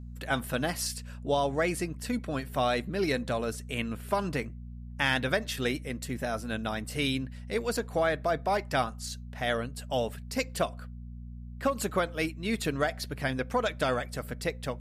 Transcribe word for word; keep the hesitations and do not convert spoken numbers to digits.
and finessed while raising two point five million dollars in funding. And eventually, in two thousand nineteen, it was acquired by ByteDance, parent of TikTok. Consequently, Newton Rex became the product director for TikTok